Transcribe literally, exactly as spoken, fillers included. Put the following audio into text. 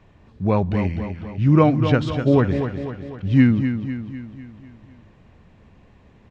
well-being. You don't just hoard it. You